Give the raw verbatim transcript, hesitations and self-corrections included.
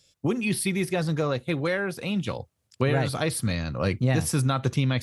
wouldn't you see these guys and go like, hey, where's Angel? Where's right. Iceman? Like, yeah. this is not the team I